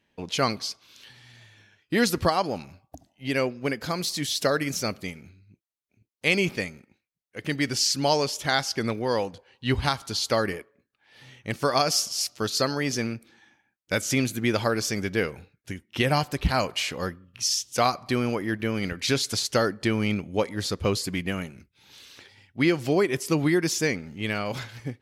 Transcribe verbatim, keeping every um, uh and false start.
little chunks. Here's the problem. You know, when it comes to starting something, anything, it can be the smallest task in the world, you have to start it. And for us, for some reason, that seems to be the hardest thing to do. To get off the couch or stop doing what you're doing or just to start doing what you're supposed to be doing. We avoid, it's the weirdest thing, you know.